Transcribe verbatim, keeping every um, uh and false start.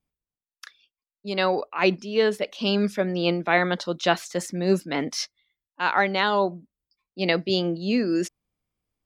you know, ideas that came from the environmental justice movement uh, are now, you know, being used